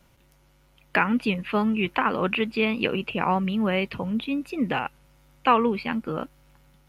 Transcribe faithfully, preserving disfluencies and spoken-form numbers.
港景峰与大楼之间有一条名为童军径的道路相隔。